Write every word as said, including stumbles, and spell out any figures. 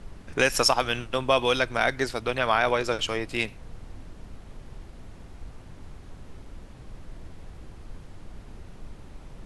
لسه صاحي من النوم بقى، بقول لك مأجز، فالدنيا معايا بايظه شويتين.